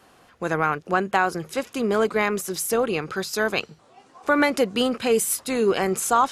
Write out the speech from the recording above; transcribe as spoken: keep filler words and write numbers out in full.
with around one thousand fifty milligrams of sodium per serving. Fermented bean paste stew and soft